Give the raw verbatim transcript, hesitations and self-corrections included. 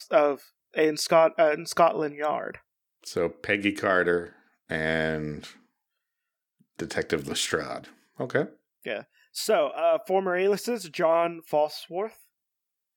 of in Scot uh, in Scotland Yard. So Peggy Carter and Detective Lestrade. Okay. Yeah. So uh, former A-listers: John Falsworth,